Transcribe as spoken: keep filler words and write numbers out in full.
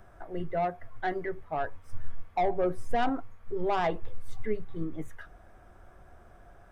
dark underparts, although some light streaking is common.